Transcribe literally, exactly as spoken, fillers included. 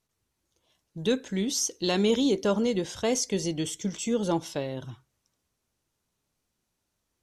De plus, la mairie est ornée de fresques et de sculptures en fer.